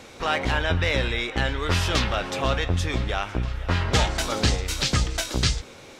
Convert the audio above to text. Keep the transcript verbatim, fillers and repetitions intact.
Like Annabelle and Rushumba taught it to ya. Walk for me.